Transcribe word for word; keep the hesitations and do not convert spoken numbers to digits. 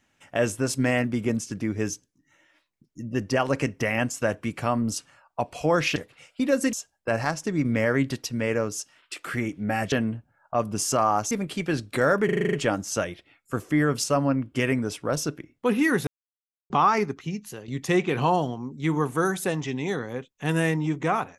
as this man begins to do his the delicate dance that becomes a portion. He does it that has to be married to tomatoes to create magic of the sauce. Even keep his garbage on site for fear of someone getting this recipe. But here's buy the pizza, you take it home, you reverse engineer it, and then you've got it.